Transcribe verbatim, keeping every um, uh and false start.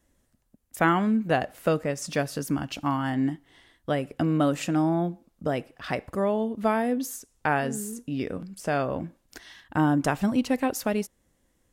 found that focus just as much on like emotional, like hype girl vibes as mm-hmm. you. So um, definitely check out Sweaty.